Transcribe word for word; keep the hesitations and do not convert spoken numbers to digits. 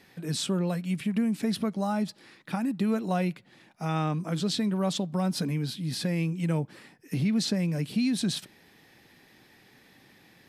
It's sort of like if you're doing Facebook Lives, kind of do it like um, I was listening to Russell Brunson. He was he's saying, you know, he was saying like he uses